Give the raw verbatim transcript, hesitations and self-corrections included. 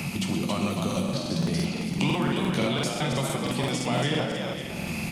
it will honor God today. Glory to God. Let's thank God for taking us, Maria.